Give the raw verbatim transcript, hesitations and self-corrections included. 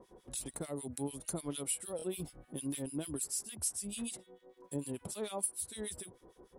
Chicago Bulls coming up shortly in their number six seed in the playoff series